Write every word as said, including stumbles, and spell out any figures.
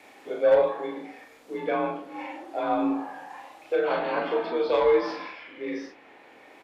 with milk. We we don't. Um, they're not natural to us always. These